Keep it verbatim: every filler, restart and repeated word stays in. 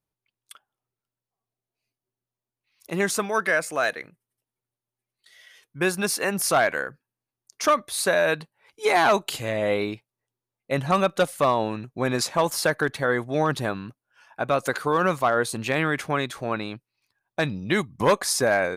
And here's some more gaslighting. Business Insider. Trump said, yeah, okay, and hung up the phone when his health secretary warned him about the coronavirus in January twenty twenty. A new book says